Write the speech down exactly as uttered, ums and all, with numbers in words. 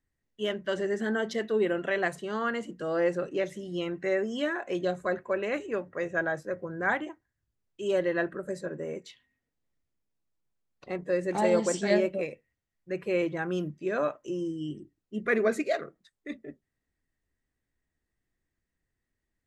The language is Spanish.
Y entonces esa noche tuvieron relaciones y todo eso. Y el siguiente día ella fue al colegio, pues a la secundaria, y él era el profesor de ella. Entonces él se Ah, dio es cuenta ahí de cierto. que, de que ella mintió y, y pero igual siguieron.